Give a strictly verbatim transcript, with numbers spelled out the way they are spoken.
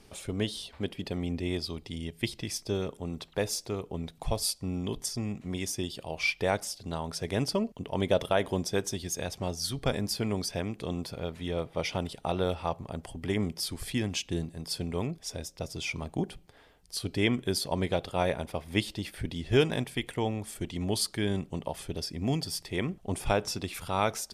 für mich mit Vitamin D so die wichtigste und beste und kosten-nutzen-mäßig auch stärkste Nahrungsergänzung. Und Omega drei grundsätzlich ist erstmal super entzündungshemmend und äh, wir wahrscheinlich alle haben ein Problem mit zu vielen stillen Entzündungen. Das heißt, das ist schon mal gut. Zudem ist Omega drei einfach wichtig für die Hirnentwicklung, für die Muskeln und auch für das Immunsystem. Und falls du dich fragst,